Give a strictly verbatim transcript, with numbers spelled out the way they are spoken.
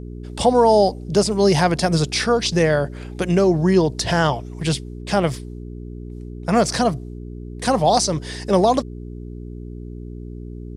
Pomerol doesn't really have a town. There's a church there, but no real town, which is kind of, I don't know, it's kind of, kind of awesome. And a lot of